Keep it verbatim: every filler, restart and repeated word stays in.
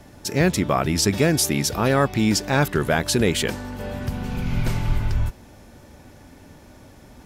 antibodies against these I R Ps after vaccination.